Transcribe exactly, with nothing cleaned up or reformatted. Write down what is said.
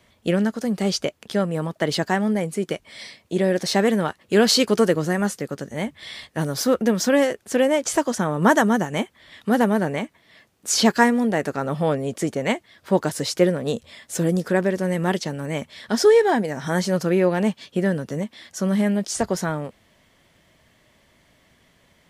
いろんなことに対して興味を持ったり社会問題についていろいろと喋るのはよろしいことでございますということでね。あの、そ、でもそれ、それね、ちさこさんはまだまだね、まだまだね、社会問題とかの方についてね、フォーカスしてるのに、それに比べるとね、まるちゃんのね、あ、そういえば、みたいな話の飛びようがね、ひどいのでね、その辺のちさこさん